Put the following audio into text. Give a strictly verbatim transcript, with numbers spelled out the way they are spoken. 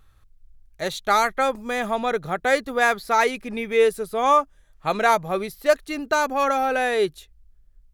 स्टार्टअपमे हमर घटैत व्यावसायिक निवेशसँ हमरा भविष्यक चिन्ता भऽ रहल अछि।